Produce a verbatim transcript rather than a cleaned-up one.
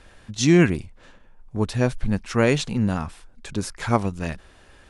jury would have penetration enough to discover that.